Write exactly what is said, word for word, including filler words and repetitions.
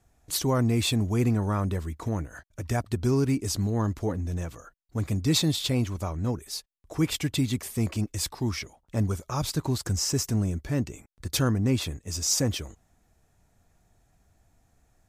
To our nation waiting around every corner, adaptability is more important than ever. When conditions change without notice, quick strategic thinking is crucial. And with obstacles consistently impending, determination is essential.